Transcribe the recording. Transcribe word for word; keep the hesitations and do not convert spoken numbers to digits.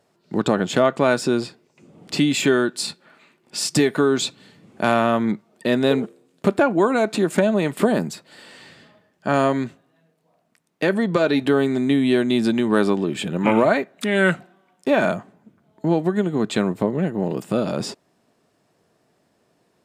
We're talking shot glasses, T-shirts, stickers, um, and then put that word out to your family and friends. Um, everybody during the new year needs a new resolution. Am I right? Yeah. Yeah. Well, we're going to go with General Public. We're not going with us.